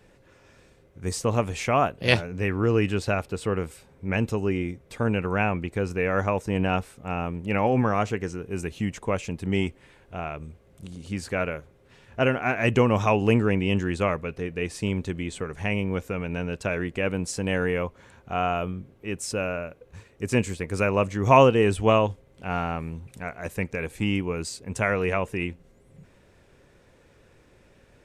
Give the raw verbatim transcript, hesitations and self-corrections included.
they still have a shot. Yeah. Uh, they really just have to sort of mentally turn it around because they are healthy enough. Um, you know, Omer Ashik is a, is a huge question to me. Um, he's got a, I don't, I, I don't know how lingering the injuries are, but they, they seem to be sort of hanging with them. And then the Tyreek Evans scenario, um, it's uh, it's interesting because I love Drew Holiday as well. Um, I, I think that if he was entirely healthy,